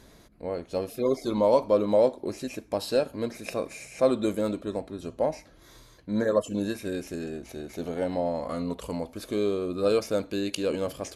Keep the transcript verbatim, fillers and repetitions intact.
Ouais, j'avais fait aussi le Maroc. Bah, le Maroc aussi, c'est pas cher, même si ça, ça le devient de plus en plus, je pense. Mais la Tunisie, c'est c'est- c'est- c'est vraiment un autre monde. Puisque d'ailleurs, c'est un pays qui a une infrastructure